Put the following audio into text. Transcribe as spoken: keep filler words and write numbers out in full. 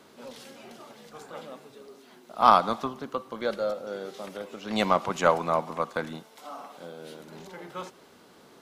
A, no to tutaj podpowiada pan dyrektor, że nie ma podziału na obywateli.